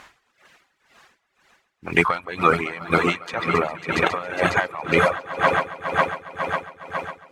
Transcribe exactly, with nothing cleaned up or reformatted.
Mình đi khoảng bảy người thì em nghĩ chắc là sẽ thuê hai phòng đi không?